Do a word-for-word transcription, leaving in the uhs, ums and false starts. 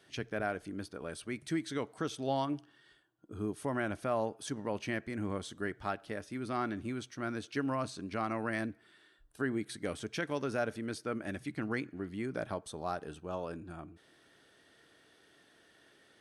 Check that out if you missed it last week. Two weeks ago, Chris Long, who former N F L Super Bowl champion, who hosts a great podcast, he was on and he was tremendous. Jim Ross and John Oran three weeks ago. So check all those out if you missed them. And if you can rate and review, that helps a lot as well. And um,